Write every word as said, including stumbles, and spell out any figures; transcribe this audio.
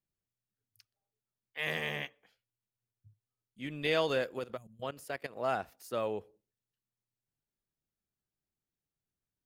Eh. You nailed it with about one second left. So